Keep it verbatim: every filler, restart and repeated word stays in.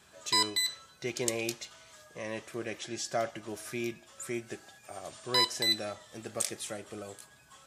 to take an eight, and it would actually start to go feed feed the uh, bricks in the in the buckets right below.